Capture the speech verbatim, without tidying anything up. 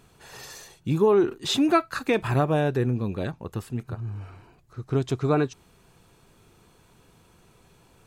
이걸 심각하게 바라봐야 되는 건가요? 어떻습니까? 음, 그, 그렇죠. 그간의